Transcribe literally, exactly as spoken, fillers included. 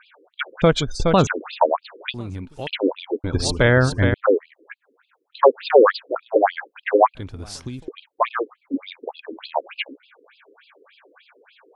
such as such him despair and into the sleep